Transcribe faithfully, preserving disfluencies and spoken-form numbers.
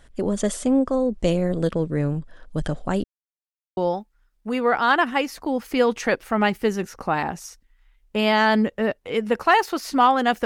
It was a single bare little room with a white... We were on a high school field trip for my physics class, and uh, the class was small enough that